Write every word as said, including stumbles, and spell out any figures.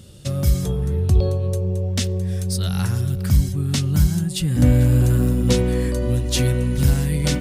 Saat ku belajar